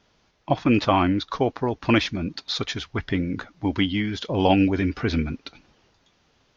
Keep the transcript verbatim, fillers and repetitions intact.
Oftentimes corporal punishment such as whipping will be used along with imprisonment.